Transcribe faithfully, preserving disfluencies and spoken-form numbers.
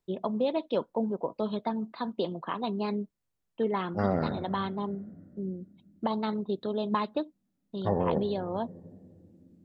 Thì ông biết đấy, kiểu công việc của tôi hơi tăng thăng tiến cũng khá là nhanh. Tôi làm khách sạn này là À, ba năm. Ừ. ba năm thì tôi lên ba chức. Thì ồ, phải bây giờ á,